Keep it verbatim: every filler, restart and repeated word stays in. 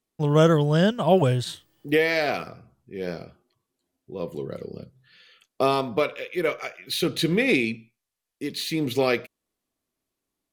Loretta Lynn, always. Yeah, yeah. Love Loretta Lynn. Um, but, you know, so to me, it seems like